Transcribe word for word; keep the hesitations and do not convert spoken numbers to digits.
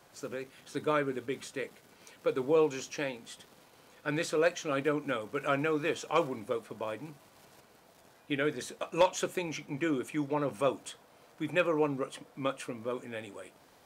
It's the, it's the guy with the big stick. But the world has changed. And this election, I don't know, but I know this, I wouldn't vote for Biden. You know, there's lots of things you can do if you want to vote. We've never run much from voting anyway.